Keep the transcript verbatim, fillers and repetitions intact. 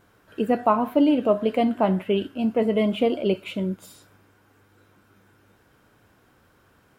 is a powerfully Republican country in presidential elections.